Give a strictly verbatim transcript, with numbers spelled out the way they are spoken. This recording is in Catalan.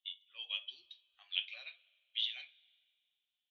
I l'ou batut amb la clara, vigilant.